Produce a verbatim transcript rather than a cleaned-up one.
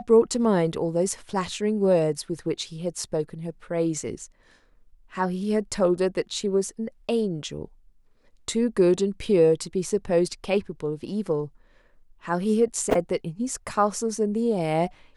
brought to mind all those flattering words with which he had spoken her praises, how he had told her that she was an angel, too good and pure to be supposed capable of evil, how he had said that in his castles in the air